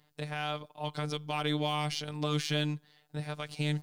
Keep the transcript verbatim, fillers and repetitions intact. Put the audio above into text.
They have all kinds of body wash and lotion, and they have like hand